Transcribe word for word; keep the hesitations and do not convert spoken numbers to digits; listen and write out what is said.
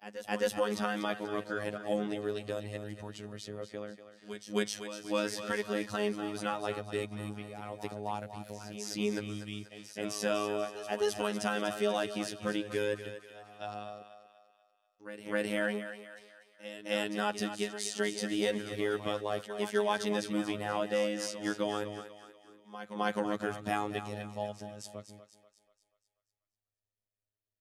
At this point in time, Michael Rooker had only really done Henry Portrait of a Serial Killer, which, which was critically acclaimed, but it was not like a big movie. I don't think a lot of people had seen the movie. And so, at this point in time, I feel like he's a pretty good uh, red herring. And not to get straight to the end here, but like, if you're watching this movie nowadays, you're going, Michael, Michael Rooker's bound to get involved in this fucking